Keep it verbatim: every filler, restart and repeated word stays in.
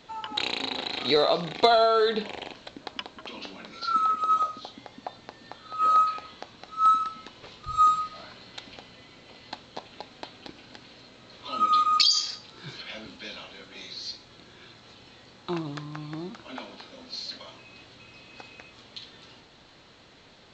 You're a bird. Don't do anything till you get the Yeah, okay. Alright. You haven't been out there easy. Aww. I know what the hell this is about.